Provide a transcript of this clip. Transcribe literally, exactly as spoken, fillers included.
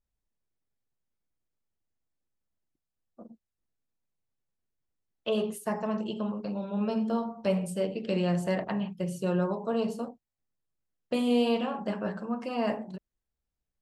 Exactamente, y como que en un momento pensé que quería ser anestesiólogo por eso, pero después como que